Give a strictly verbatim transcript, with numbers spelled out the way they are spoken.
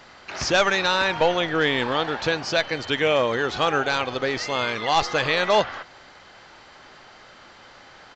seventy-nine Bowling Green. We're under ten seconds to go. Here's Hunter down to the baseline. Lost the handle.